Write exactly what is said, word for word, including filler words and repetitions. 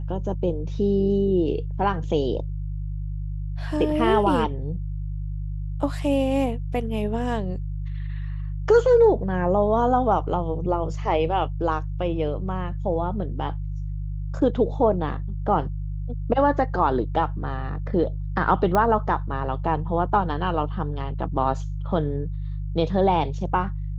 ก็จะเป็นที่ฝรั่งเศสเฮ้สิบห้ายวันโอเคเป็นไงบ้างก็สนุกนะเราว่าเราแบบเราเราใช้แบบรักไปเยอะมากเพราะว่าเหมือนแบบคือทุกคนอ่ะก่อนไม่ว่าจะก่อนหรือกลับมาคืออ่ะเอาเป็นว่าเรากลับมาแล้วกันเพราะว่าตอนนั้นอ่ะเราทำงานกับบอสคนเนเธอร์แลนด์ใช่ปะ